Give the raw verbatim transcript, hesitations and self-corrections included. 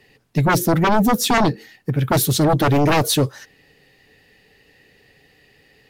di questa organizzazione, e per questo saluto e ringrazio